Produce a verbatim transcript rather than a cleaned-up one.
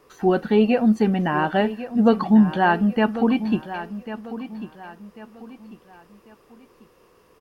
Vorträge und Seminare über Grundlagen der Politik.